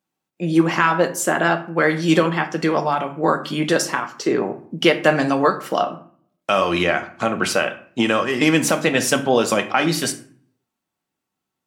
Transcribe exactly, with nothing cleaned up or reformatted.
you have it set up where you don't have to do a lot of work. You just have to get them in the workflow. Oh, yeah, one hundred percent. You know, even something as simple as like, I used to